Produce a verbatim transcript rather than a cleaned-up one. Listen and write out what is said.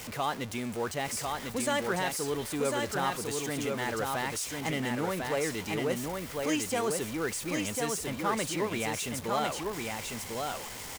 Caught in a doom vortex? Caught in a doom was I perhaps vortex? a little too was over I the top with a stringent matter of facts and an annoying player to deal with? Please tell us of your experiences and comment your reactions below.